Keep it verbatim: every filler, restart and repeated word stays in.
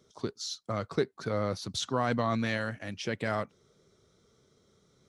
click, uh, click uh, subscribe on there and check out